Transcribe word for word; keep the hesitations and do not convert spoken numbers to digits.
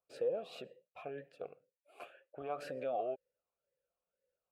십팔 절 구약 성경